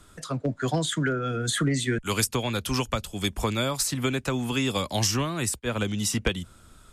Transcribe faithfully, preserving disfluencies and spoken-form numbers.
un concurrent sous, le, sous les yeux. Le restaurant n'a toujours pas trouvé preneur. S'il venait à ouvrir en juin, espère la municipalité.